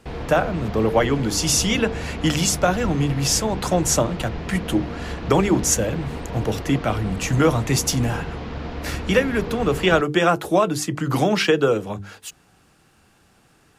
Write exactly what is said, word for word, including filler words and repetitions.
Dans le royaume de Sicile, il disparaît en mille huit cent trente-cinq à Puteaux, dans les Hauts-de-Seine, emporté par une tumeur intestinale. Il a eu le temps d'offrir à l'Opéra trois de ses plus grands chefs-d'œuvre.